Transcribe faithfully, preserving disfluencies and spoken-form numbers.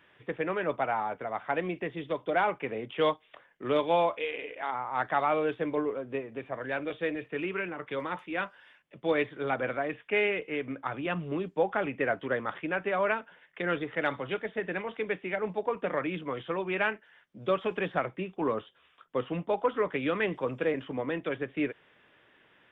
este fenómeno para trabajar en mi tesis doctoral, que de hecho luego eh, ha acabado de, desarrollándose en este libro, en Arqueomafia, pues la verdad es que eh, había muy poca literatura. Imagínate ahora que nos dijeran, pues yo qué sé, tenemos que investigar un poco el terrorismo y solo hubieran dos o tres artículos. Pues un poco es lo que yo me encontré en su momento, es decir,